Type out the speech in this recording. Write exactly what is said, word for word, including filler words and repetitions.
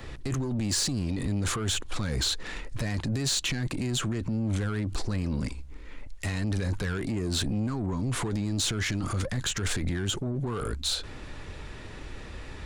It will be seen in the first place that this check is written very plainly, and that there is no room for the insertion of extra figures or words.